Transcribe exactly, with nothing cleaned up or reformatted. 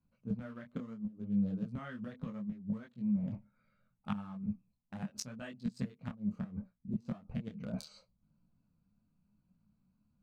There's no record of me living there. There's no record of me working there. Um, uh, so they just see it coming from this I P address.